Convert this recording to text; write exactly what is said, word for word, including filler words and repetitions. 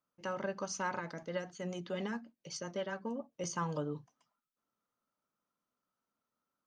Betaurreko zaharrak ateratzen dituenak, esaterako, esango du.